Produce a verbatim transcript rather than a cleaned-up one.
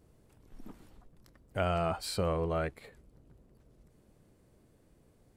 Uh, so like...